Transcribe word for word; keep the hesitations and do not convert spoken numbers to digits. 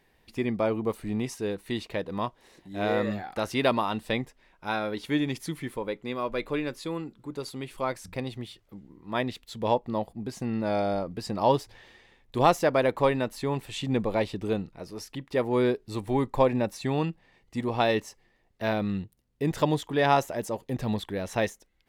Ich dir den Ball rüber für die nächste Fähigkeit immer, yeah. ähm, dass jeder mal anfängt. Äh, ich will dir nicht zu viel vorwegnehmen, aber bei Koordination, gut, dass du mich fragst, kenne ich mich, meine ich zu behaupten, auch ein bisschen, äh, ein bisschen aus. Du hast ja bei der Koordination verschiedene Bereiche drin. Also es gibt ja wohl sowohl Koordination, die du halt ähm, intramuskulär hast, als auch intermuskulär. Das heißt,